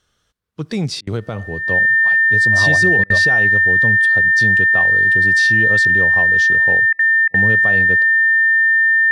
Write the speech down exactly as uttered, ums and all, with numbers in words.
不定期会办活动，哎，有这么好玩的活动。其实我们下一个活动很近就到了，也就是七月二十六号的时候，我们会办一个